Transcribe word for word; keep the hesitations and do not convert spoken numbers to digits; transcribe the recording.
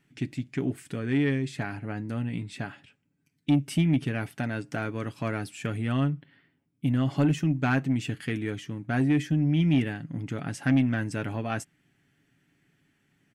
که تیکه افتاده شهروندان این شهر. این تیمی که رفتن از دربار خوارزمشاهیان، اینا حالشون بد میشه، خیلیاشون بعضیاشون میمیرن اونجا از همین منظره ها و از